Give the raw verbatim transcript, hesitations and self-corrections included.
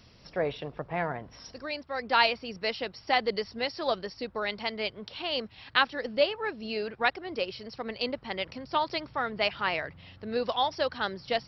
for parents. The Greensburg Diocese bishop said the dismissal of the superintendent came after they reviewed recommendations from an independent consulting firm they hired. The move also comes just